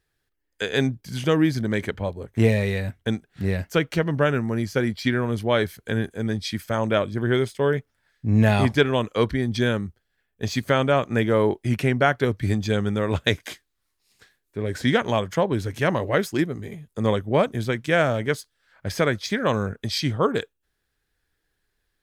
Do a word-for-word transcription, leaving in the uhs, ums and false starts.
And there's no reason to make it public. Yeah, yeah. And yeah, it's like Kevin Brennan when he said he cheated on his wife and and then she found out. Did you ever hear this story? No. He did it on Opie and Jim and she found out and they go, he came back to Opie and Jim and they're like, they're like, so you got in a lot of trouble. He's like, yeah, my wife's leaving me. And they're like, what? He's like, yeah, I guess I said I cheated on her and she heard it.